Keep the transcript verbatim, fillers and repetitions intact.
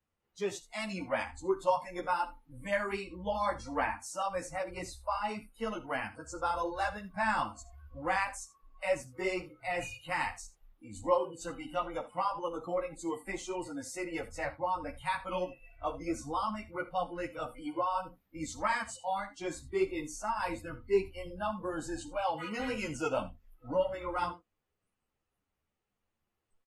just any rats. We're talking about very large rats, some as heavy as five kilograms. That's about eleven pounds. Rats as big as cats. These rodents are becoming a problem, according to officials in the city of Tehran, the capital of the Islamic Republic of Iran. These rats aren't just big in size, they're big in numbers as well. Millions of them roaming around